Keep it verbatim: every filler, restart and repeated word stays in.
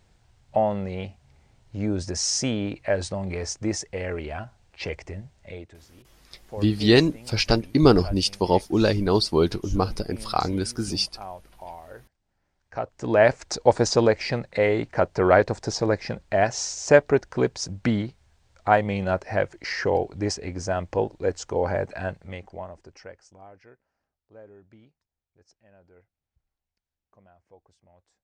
only use the C as long as this area checked in A to Z. Vivienne verstand immer noch nicht, worauf Ulla hinaus wollte und machte ein fragendes Gesicht. Cut the left of a selection A, cut the right of the selection S, separate clips B. I may not have show this example. Let's go ahead and make one of the tracks larger. Letter B, that's another command focus mode.